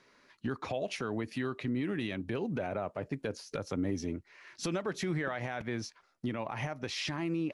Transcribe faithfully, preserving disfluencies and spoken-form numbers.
your culture with your community and build that up. I think that's that's amazing. So number two here I have is, you know, I have the shiny